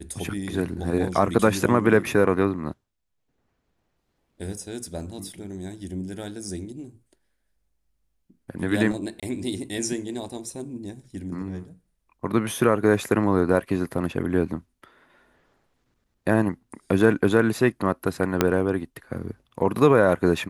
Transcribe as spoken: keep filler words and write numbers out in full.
E Çok tabii güzel. He, vallahi şöyle iki arkadaşlarıma liram bile bir şeyler veriyordum. alıyordum da. Evet evet ben de hatırlıyorum ya. yirmi lirayla zengindim. Ya ne bileyim. Dünyanın en, en zengini adam sendin ya yirmi hmm, lirayla. Orada bir sürü arkadaşlarım oluyordu. Herkesle tanışabiliyordum. Yani özel özel liseye gittim, hatta seninle beraber gittik abi. Orada da bayağı arkadaşım